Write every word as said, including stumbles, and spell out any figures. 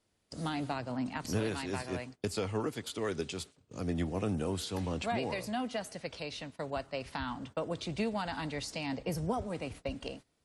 Mind-boggling, absolutely mind-boggling. It's, it's a horrific story that just, I mean, you want to know so much right, more. Right, there's no justification for what they found. But what you do want to understand is what were they thinking?